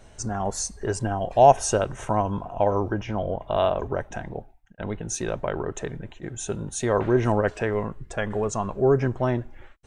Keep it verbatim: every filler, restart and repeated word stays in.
is now is now offset from our original uh, rectangle, and we can see that by rotating the cube. So see, our original rectangle was on the origin plane.